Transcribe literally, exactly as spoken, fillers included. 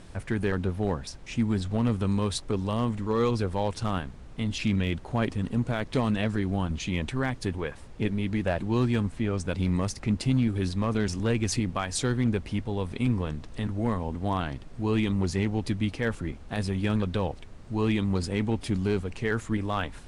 After their divorce, she was one of the most beloved royals of all time, and she made quite an impact on everyone she interacted with. It may be that William feels that he must continue his mother's legacy by serving the people of England and worldwide. William was able to be carefree. As a young adult, William was able to live a carefree life.